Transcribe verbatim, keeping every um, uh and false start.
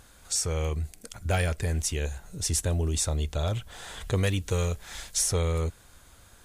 să dai atenție sistemului sanitar, că merită să